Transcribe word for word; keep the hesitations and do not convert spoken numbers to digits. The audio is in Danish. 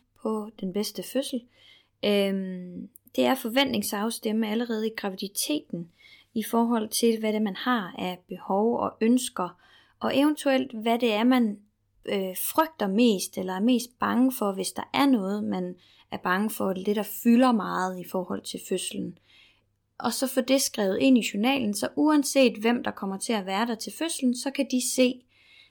på den bedste fødsel, øhm, det er forventningsafstemme allerede i graviditeten i forhold til, hvad det man har af behov og ønsker, og eventuelt hvad det er, man øh, frygter mest, eller er mest bange for, hvis der er noget, man er bange for, det der fylder meget i forhold til fødslen. Og så få det skrevet ind i journalen, så uanset hvem der kommer til at være der til fødslen, så kan de se,